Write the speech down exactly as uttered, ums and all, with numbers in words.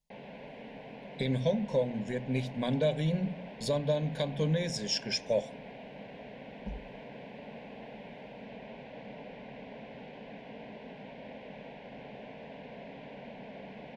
In Hongkong wird nicht Mandarin, sondern Kantonesisch gesprochen.